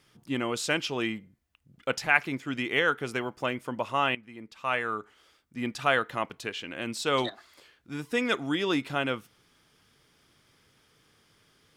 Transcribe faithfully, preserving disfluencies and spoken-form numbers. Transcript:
you know, essentially attacking through the air because they were playing from behind the entire the entire competition. And so yeah. the thing that really kind of